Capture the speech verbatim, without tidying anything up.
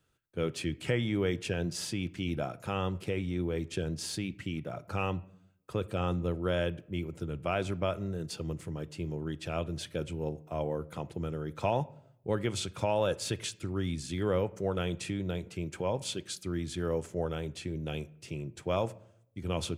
Go to K U H N C P dot com, K U H N C P dot com. Click on the red Meet with an Advisor button, and someone from my team will reach out and schedule our complimentary call. Or give us a call at six three zero, four nine two, one nine one two, six three zero, four nine two, one nine one two. You can also